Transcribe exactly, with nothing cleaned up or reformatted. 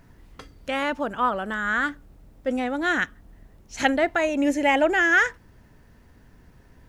แกผลออกแล้วนะเป็นไงบ้างอะฉันได้ไปนิวซีแลนด์แล้วนะ